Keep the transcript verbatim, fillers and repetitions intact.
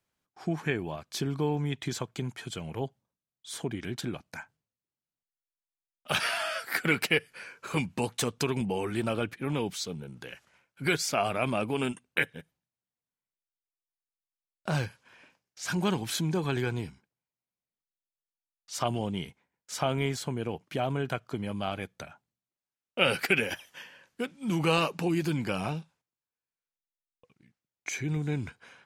후회와 즐거움이 뒤섞인 표정으로 소리를 질렀다. 아, 그렇게 흠뻑 젖도록 멀리 나갈 필요는 없었는데 그 사람하고는... 아, 상관없습니다, 관리관님. 사무원이 상의 소매로 뺨을 닦으며 말했다. 아, 그래. 누가 보이든가? 제 눈엔